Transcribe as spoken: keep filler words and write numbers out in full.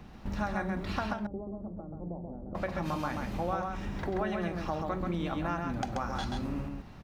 ทางนั้นทางนั้นกูว่าทำตามเขาบอกแล้วก็ไปทำมาใหม่เพราะว่ากูว่ายังไงเขาก็มีอำนาจเหนือกว่า